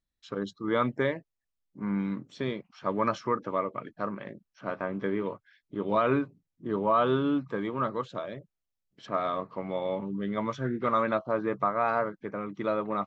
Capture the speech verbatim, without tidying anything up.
Soy estudiante. Mm, sí, o sea, buena suerte para localizarme, ¿eh? O sea, también te digo, igual, igual te digo una cosa, ¿eh? O sea, como vengamos aquí con amenazas de pagar, que te han alquilado de buena